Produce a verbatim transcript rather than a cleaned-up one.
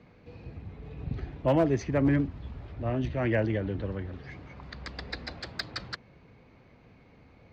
Normalde eskiden benim daha önceki ha geldi geldi ön tarafa geldi.